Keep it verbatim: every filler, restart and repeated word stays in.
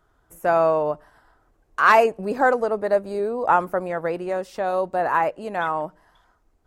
So I we heard a little bit of you um, from your radio show, but I, you know,